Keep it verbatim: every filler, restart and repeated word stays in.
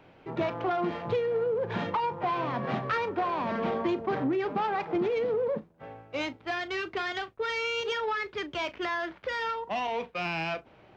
Get close to oh fab, I'm glad they put real borax in you. It's a new kind of clean you want to get close to. Oh fab.